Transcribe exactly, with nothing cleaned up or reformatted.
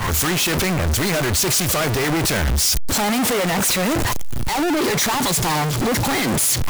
for free shipping and three hundred sixty-five day returns. Planning for your next trip? Elevate your travel style with Quince.